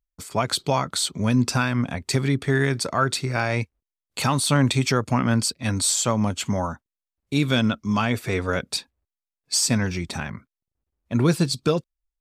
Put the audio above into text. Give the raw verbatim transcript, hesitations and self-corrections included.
flex blocks, win time, activity periods, R T I, counselor and teacher appointments, and so much more. Even my favorite, synergy time. And with its built